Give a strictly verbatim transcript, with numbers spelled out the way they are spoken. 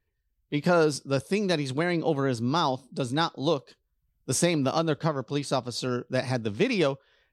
because the thing that he's wearing over his mouth does not look the same. The undercover police officer that had the video